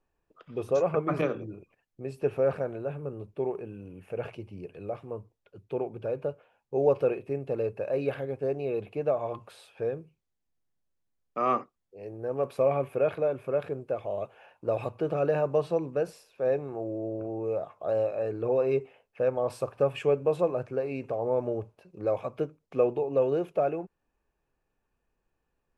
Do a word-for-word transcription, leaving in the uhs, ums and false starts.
بصراحة ميزة ال- ميزة الفراخ عن اللحمة إن الطرق الفراخ كتير، اللحمة الطرق بتاعتها هو طريقتين تلاتة، أي حاجة تانية غير كده عكس، فاهم؟ اه. إنما بصراحة الفراخ لأ، الفراخ أنت ح- لو حطيت عليها بصل بس، فاهم؟ و ع- اللي هو إيه، فاهم؟ عصقتها في شوية بصل هتلاقي طعمها موت. لو حطيت لو ض... لو ضفت عليهم